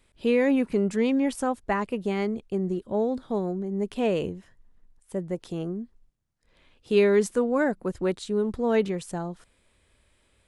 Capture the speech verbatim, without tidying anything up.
"Here you can dream yourself back again in the old home in the cave," said the king. "Here is the work with which you employed yourself.